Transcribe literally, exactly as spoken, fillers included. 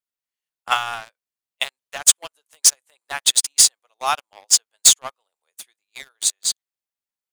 Uh, and that's one of the things I think not just eSIM, but a lot of malls have been struggling with through the years is